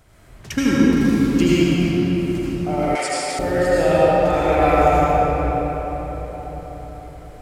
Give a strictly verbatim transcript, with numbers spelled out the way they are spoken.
Two D. Alright, first up, I got